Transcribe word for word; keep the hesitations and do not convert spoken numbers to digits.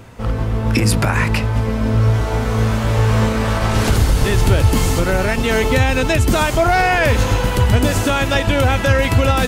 is back. Nisbet for Arenya again, and this time Moraes! And this time they do have their equaliser.